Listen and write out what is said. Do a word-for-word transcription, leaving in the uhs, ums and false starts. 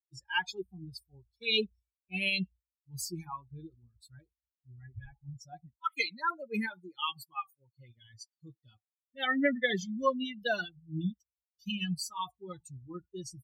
is actually from this four K, and we'll see how good it works, right? Be right back one second. Okay, now that we have the OBSBot four K, guys, hooked up. Now, remember, guys, you will need the Meet Cam software to work this. If